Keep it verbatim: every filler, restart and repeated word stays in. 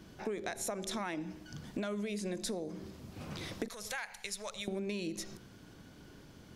group at some time. No reason at all. Because that is what you will need